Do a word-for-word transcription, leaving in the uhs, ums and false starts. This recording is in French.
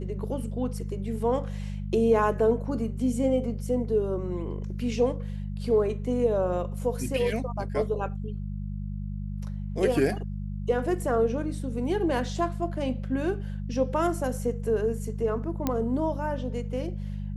des grosses gouttes, c'était du vent. Et il y a d'un coup des dizaines et des dizaines de hum, pigeons qui ont été euh, Des forcés au pigeons? sol à cause de D'accord. la pluie. Et Ok. en fait, et en fait, c'est un joli souvenir, mais à chaque fois quand il pleut, je pense à cette... euh, C'était un peu comme un orage d'été.